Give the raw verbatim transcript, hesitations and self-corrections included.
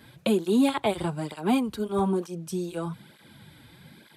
Elia era veramente un uomo di Dio.